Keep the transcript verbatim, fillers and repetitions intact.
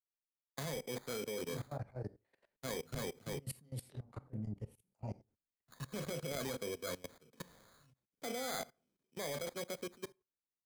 はい、おっしゃる通りです。はい、はい。はい、はい、はい。認識の確認です。はい。ありがとうございます。ただ、まあ私の仮説